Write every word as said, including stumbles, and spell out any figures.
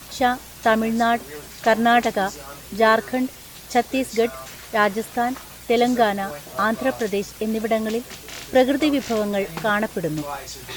തമിഴ്നാട്, കർണാടക, ജാർഖണ്ഡ്, ഛത്തീസ്ഗഡ്, രാജസ്ഥാൻ, തെലങ്കാന, ആന്ധ്രാപ്രദേശ് എന്നിവിടങ്ങളിൽ പ്രകൃതി വിഭവങ്ങൾ കാണപ്പെടുന്നു.